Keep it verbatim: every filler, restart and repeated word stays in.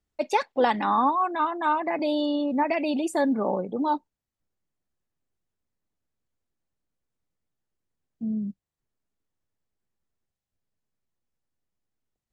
chắc là nó nó nó đã đi nó đã đi Lý Sơn rồi đúng không? Ừ.